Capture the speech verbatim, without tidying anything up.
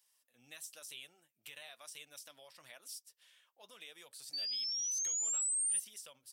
nästlas in, grävas in nästan var som helst. Och de lever ju också sina liv i skuggorna, precis som